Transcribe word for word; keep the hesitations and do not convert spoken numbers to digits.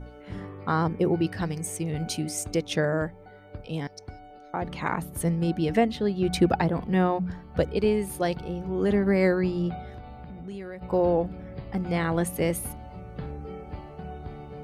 Um, it will be coming soon to Stitcher and podcasts and maybe eventually YouTube. I don't know, but it is like a literary, lyrical analysis